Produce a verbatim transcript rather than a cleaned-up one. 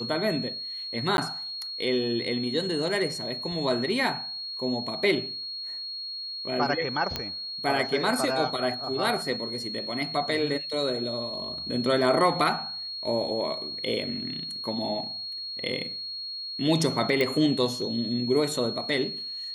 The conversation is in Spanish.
Totalmente. Es más, el, el millón de dólares, ¿sabes cómo valdría? Como papel. Valdría para quemarse. Para, para quemarse para... o para escudarse, ajá. Porque si te pones papel dentro de, lo, dentro de la ropa, o, o eh, como eh, muchos papeles juntos, un, un grueso de papel,